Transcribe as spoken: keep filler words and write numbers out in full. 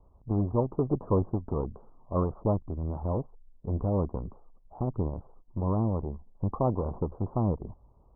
The results of the choice of goods are reflected in the health, intelligence, happiness, morality, and progress of society.